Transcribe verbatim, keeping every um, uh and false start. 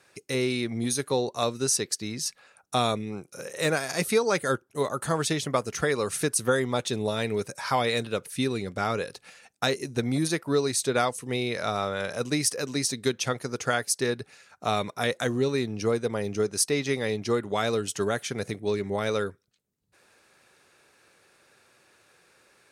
a musical of the sixties. Um, and I, I feel like our our conversation about the trailer fits very much in line with how I ended up feeling about it. I the music really stood out for me. Uh, at least at least a good chunk of the tracks did. Um, I I really enjoyed them. I enjoyed the staging. I enjoyed Wyler's direction. I think William Wyler